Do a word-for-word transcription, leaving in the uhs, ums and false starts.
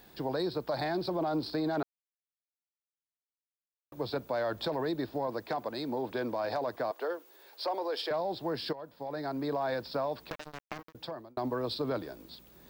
Is at the hands of an unseen enemy. It was hit by artillery before the company moved in by helicopter. Some of the shells were short, falling on My Lai itself, killing an undetermined number of civilians.